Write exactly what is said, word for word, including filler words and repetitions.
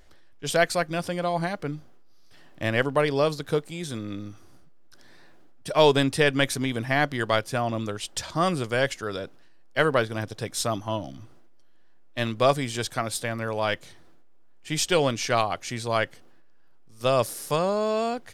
just acts like nothing at all happened. And everybody loves the cookies. And oh, then Ted makes them even happier by telling them there's tons of extra that everybody's going to have to take some home. And Buffy's just kind of standing there like, she's still in shock. She's like, the fuck?